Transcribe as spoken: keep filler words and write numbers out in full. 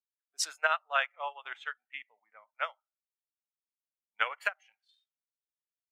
This is not like, oh, well, there's certain people we don't know. No exceptions.